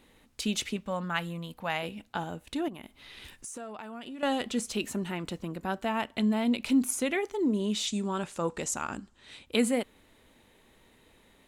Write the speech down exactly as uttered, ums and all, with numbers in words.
teach people my unique way of doing it. So I want you to just take some time to think about that, and then consider the niche you want to focus on. Is it